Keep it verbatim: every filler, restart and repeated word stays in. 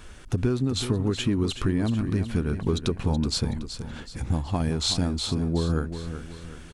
The business for which he was preeminently fitted was diplomacy, in the highest sense of the word.